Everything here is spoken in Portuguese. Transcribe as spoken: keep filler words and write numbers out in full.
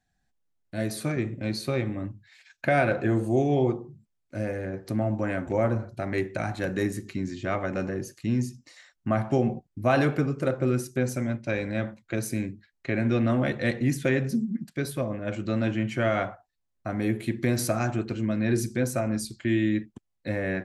É isso aí, é isso aí, mano. Cara, eu vou é, tomar um banho agora, tá meio tarde, já é dez e quinze já, vai dar dez e quinze. Mas, pô, valeu pelo, tra- pelo esse pensamento aí, né? Porque, assim, querendo ou não, é, é- isso aí é desenvolvimento pessoal, né? Ajudando a gente a, a meio que pensar de outras maneiras e pensar nisso que